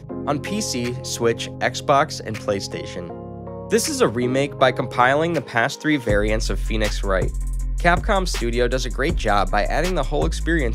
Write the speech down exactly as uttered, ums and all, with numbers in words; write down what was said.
on P C, Switch, Xbox, and PlayStation. This is a remake by compiling the past three variants of Phoenix Wright. Capcom Studio does a great job by adding the whole experience